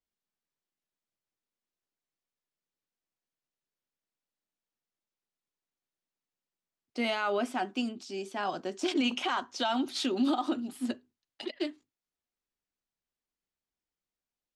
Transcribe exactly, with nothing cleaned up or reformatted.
对啊，我想定制一下我的这里卡专属帽子。